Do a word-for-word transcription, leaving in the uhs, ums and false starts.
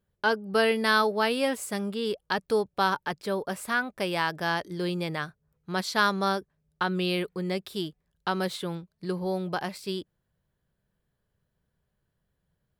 ꯑꯛꯕꯔꯅ ꯋꯥꯌꯦꯜꯁꯪꯒꯤ ꯑꯇꯣꯞꯄ ꯑꯆꯧ ꯑꯁꯥꯡ ꯀꯌꯥꯒ ꯂꯣꯏꯅꯅ ꯃꯁꯥꯃꯛ ꯑꯃꯦꯔ ꯎꯅꯈꯤ ꯑꯃꯁꯨꯡ ꯂꯨꯍꯣꯡꯕ ꯑꯁꯤ